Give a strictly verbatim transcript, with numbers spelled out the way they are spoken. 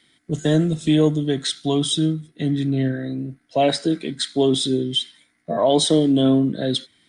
Within the field of explosive engineering, plastic explosives are also known as